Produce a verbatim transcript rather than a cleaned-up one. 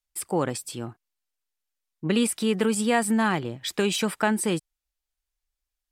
скоростью. Близкие друзья знали, что еще в конце